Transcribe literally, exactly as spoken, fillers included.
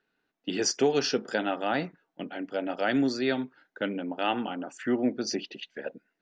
Die historische Brennerei und ein Brennereimuseum können im Rahmen einer Führung besichtigt werden.